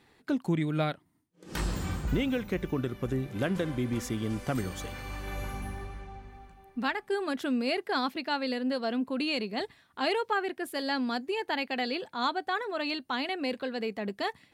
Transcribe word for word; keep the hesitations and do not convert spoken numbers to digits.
கூறியுள்ளார். நீங்கள் கேட்டுக்கொண்டிருப்பது லண்டன் பிபிசியின் தமிழோசை. வடக்கு மற்றும் மேற்கு ஆப்பிரிக்காவிலிருந்து வரும் குடியேறிகள் ஐரோப்பாவிற்கு செல்ல மத்திய தரைக்கடலில் ஆபத்தான முறையில் பயணம் மேற்கொள்வதை தடுக்க